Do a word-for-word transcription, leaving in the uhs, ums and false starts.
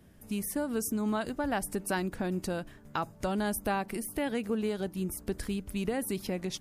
die Servicenummer überlastet sein könnte. Ab Donnerstag ist der reguläre Dienstbetrieb wieder sichergestellt.